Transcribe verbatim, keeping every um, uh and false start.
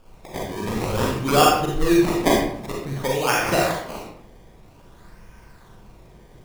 We ought to do to control ourselves.